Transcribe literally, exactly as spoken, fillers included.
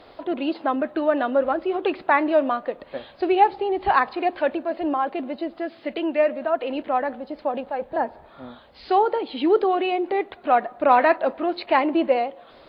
to reach number two or number one, so you have to expand your market. Right. So we have seen it's actually a thirty percent market which is just sitting there without any product which is forty-five plus. Hmm. So the youth oriented product, product approach can be there.